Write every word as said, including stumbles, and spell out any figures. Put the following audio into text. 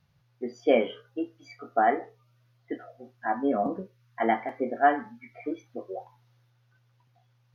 Le siège épiscopal se trouve à Meong, à la cathédrale du Christ-Roi.